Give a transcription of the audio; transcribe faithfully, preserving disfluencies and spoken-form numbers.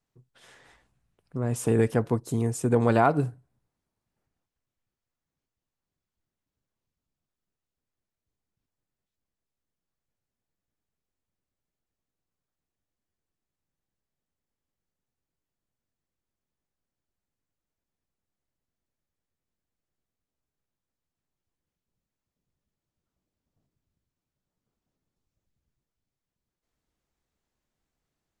Vai sair daqui a pouquinho. Você deu uma olhada?